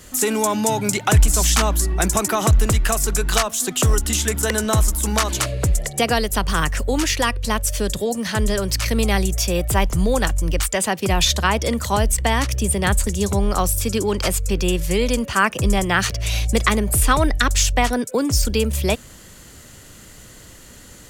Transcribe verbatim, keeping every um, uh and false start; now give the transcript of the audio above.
zehn Uhr am Morgen, die Alkis auf Schnaps. Ein Punker hat in die Kasse gegrapscht. Security schlägt seine Nase zu Marsch. Der Görlitzer Park, Umschlagplatz für Drogenhandel und Kriminalität. Seit Monaten gibt es deshalb wieder Streit in Kreuzberg. Die Senatsregierung aus C D U und S P D will den Park in der Nacht mit einem Zaun absperren und zudem Fleck.